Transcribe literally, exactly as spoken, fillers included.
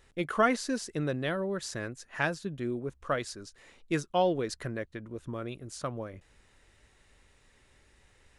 A crisis in the narrower sense has to do with prices, is always connected with money in some way.